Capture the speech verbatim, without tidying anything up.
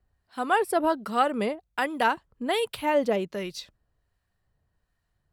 हमरसभक घरमे अण्डा नहि खायल जाइत अछि।